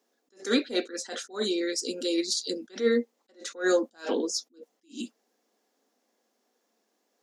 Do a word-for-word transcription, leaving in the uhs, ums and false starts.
The three papers had for years engaged in bitter editorial battles with the